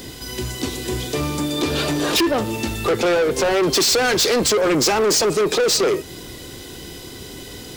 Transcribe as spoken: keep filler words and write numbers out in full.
Quickly over time, to search into or examine something closely.